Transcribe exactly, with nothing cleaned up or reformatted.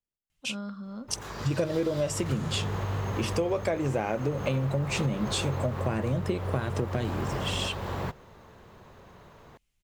Aham. Dica número um é a seguinte: estou localizado em um continente com quarenta e quatro países.